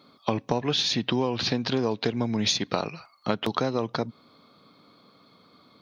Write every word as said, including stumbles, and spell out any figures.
El poble se situa al centre del terme municipal, a tocar del cap de Tarragona.